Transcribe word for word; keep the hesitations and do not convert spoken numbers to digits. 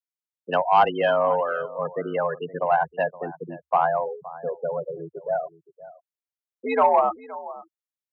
you know, audio or, or video or digital assets into these files, they'll go where they need to go. You know, uh, you know, uh,